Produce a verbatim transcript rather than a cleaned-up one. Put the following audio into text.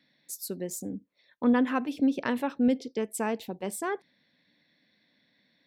zu wissen. Und dann habe ich mich einfach mit der Zeit verbessert.